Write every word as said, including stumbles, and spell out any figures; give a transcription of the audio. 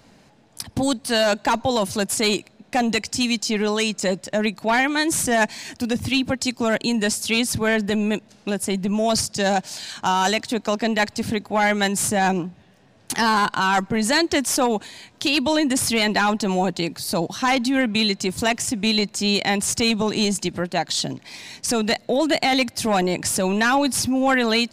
put a couple of, let's say, conductivity-related requirements uh, to the three particular industries where the, let's say, the most uh, uh, electrical conductive requirements um, uh, are presented. So, cable industry and automotive. So, high durability, flexibility, and stable E S D protection. So, the, all the electronics. So now it's more related